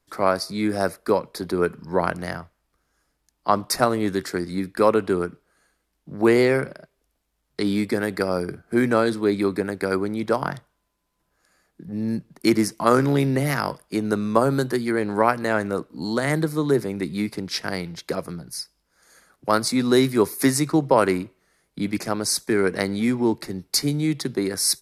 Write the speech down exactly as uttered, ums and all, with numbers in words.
Christ, you have got to do it right now. I'm telling you the truth. You've got to do it. Where are you going to go? Who knows where you're going to go when you die? It is only now, in the moment that you're in right now, in the land of the living, that you can change governments. Once you leave your physical body, you become a spirit, and you will continue to be a spirit